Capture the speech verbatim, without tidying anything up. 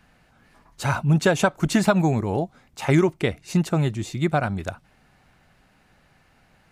자, 문자 샵 구칠삼공으로 자유롭게 신청해 주시기 바랍니다.